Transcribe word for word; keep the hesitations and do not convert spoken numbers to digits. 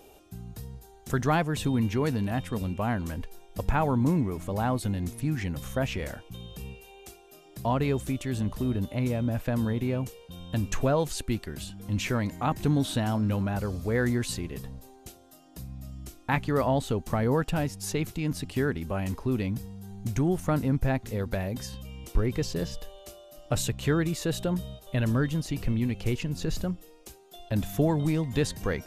For drivers who enjoy the natural environment, a power moonroof allows an infusion of fresh air. Audio features include an A M F M radio and twelve speakers, ensuring optimal sound no matter where you're seated. Acura also prioritized safety and security by including dual front impact airbags, brake assist, a security system, an emergency communication system, and four-wheel disc brakes